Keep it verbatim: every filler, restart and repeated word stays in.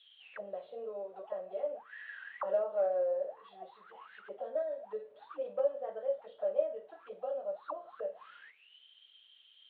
une machine d'eau, d'eau canadienne. Alors, euh, je me suis dit, c'est étonnant, de toutes les bonnes adresses que je connais, de toutes les bonnes ressources,